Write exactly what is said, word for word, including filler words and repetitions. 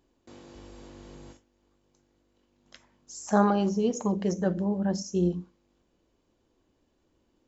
самый известный пиздобол в россии